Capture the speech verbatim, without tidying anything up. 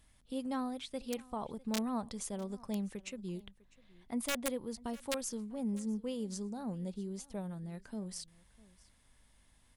He acknowledged that he had fought with Morant to settle the claim for tribute, and said that it was by force of winds and waves alone that he was thrown on their coast.